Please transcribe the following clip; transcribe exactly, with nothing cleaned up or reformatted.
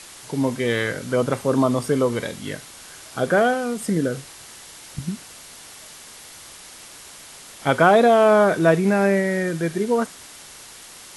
como que de otra forma no se lograría. Acá similar. Uh-huh. Acá era la harina de, de trigo